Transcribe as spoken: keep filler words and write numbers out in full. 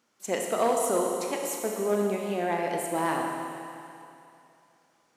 tips, but also tips for growing your hair out as well.